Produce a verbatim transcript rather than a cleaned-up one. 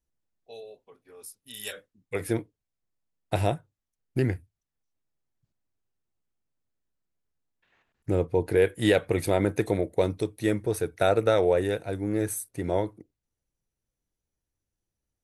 Oh, por Dios. Y ya. Porque se- Ajá, dime. No lo puedo creer. ¿Y aproximadamente como cuánto tiempo se tarda o hay algún estimado?